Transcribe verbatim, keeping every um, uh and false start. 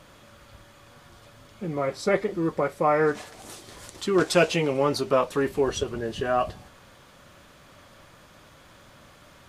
In my second group I fired, two are touching and one's about three-fourths of an inch out.